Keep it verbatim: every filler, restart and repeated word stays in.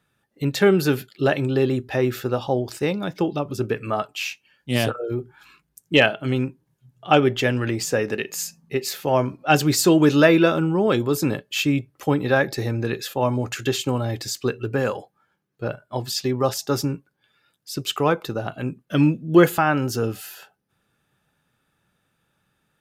In terms of letting Lily pay for the whole thing, I thought that was a bit much. Yeah. So, yeah, I mean, I would generally say that it's it's far, as we saw with Layla and Roy, wasn't it? She pointed out to him that it's far more traditional now to split the bill. But obviously Russ doesn't subscribe to that. And, and we're fans of